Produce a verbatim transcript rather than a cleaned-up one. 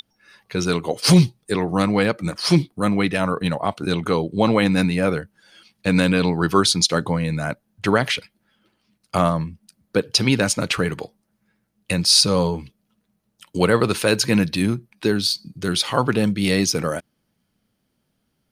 because it'll go, boom, it'll run way up and then boom, run way down, or, you know, up, it'll go one way and then the other, and then it'll reverse and start going in that direction. Um, but to me, that's not tradable. And so whatever the Fed's going to do, there's, there's Harvard M B As that are